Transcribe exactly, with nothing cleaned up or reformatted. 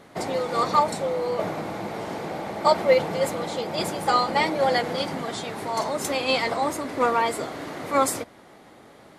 You know how to operate this machine. This is our manual laminating machine for O C A and also polarizer. First,